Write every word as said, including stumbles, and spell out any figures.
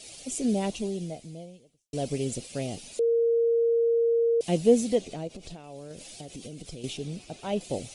Listen naturally met many of the celebrities of France. I visited the Eiffel Tower at the invitation of Eiffel.